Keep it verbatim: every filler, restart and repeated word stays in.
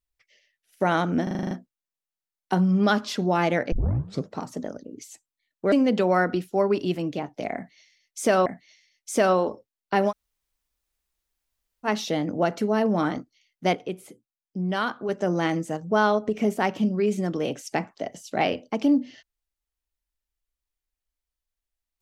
from a much wider range of possibilities. We're in the door before we even get there. So, so I want to question, what do I want? That it's not with the lens of, well, because I can reasonably expect this, right? I can